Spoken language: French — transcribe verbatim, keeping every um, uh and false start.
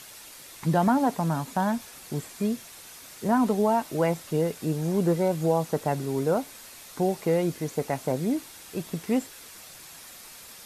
Demande à ton enfant aussi l'endroit où est-ce qu'il voudrait voir ce tableau-là pour qu'il puisse être à sa vue et qu'il puisse